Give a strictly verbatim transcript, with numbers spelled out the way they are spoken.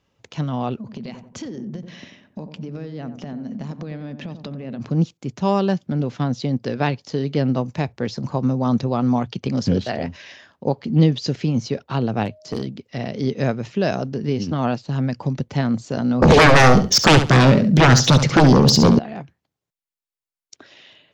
kanal och i rätt tid. Och det var ju egentligen, det här började man ju prata om redan på nittiotalet, men då fanns ju inte verktygen, de pepper som kom med one-to-one marketing och så vidare. Och nu så finns ju alla verktyg eh, i överflöd. Det är snarare så här med kompetensen och skapa bra strategier och så vidare.